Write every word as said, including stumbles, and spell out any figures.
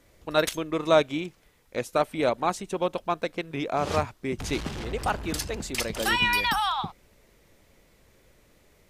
menarik mundur lagi. Estavia masih coba untuk mantekin di arah B C. Ini parkir tank sih mereka jadinya.